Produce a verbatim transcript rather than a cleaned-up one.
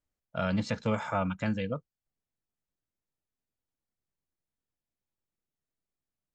آه، نفسك تروح آه، مكان زي ده؟